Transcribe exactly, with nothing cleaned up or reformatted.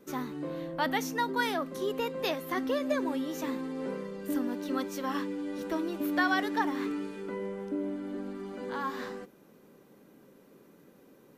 じゃん。私の声を聞いてって叫んでもいいじゃん。その気持ちは人に伝わるから。